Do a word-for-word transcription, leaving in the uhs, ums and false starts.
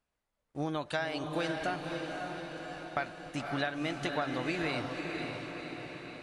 Uno cae en cuenta, particularmente cuando vive